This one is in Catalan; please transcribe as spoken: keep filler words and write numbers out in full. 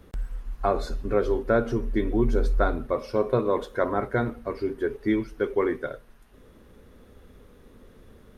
Els resultats obtinguts estan per sota dels que marquen els objectius de qualitat.